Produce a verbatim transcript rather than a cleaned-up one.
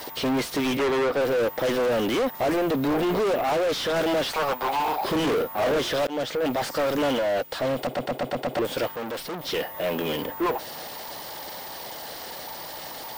кеңестик идеологияга пайдаланды. Ал эми бүгүнкү аба чыгармачылыгы, бүгүнкү күнү аба чыгармачылыгын башка кырынан таанытып сурак менен баштайынчы әңгимени.